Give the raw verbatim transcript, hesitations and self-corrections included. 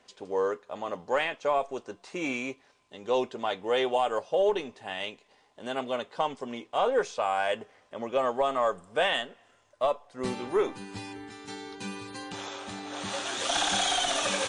to work. I'm going to branch off with the T and go to my gray water holding tank, and then I'm going to come from the other side and we're going to run our vent up through the roof.